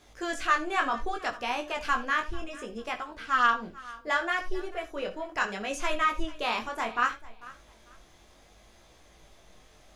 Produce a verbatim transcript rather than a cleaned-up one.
คือฉันเนี่ยมาพูดกับแกให้แกทำหน้าที่ในสิ่งที่แกต้องทำแล้วหน้าที่ที่ไปคุยกับผู้กำกับเนี่ยไม่ใช่หน้าที่แกเข้าใจปะ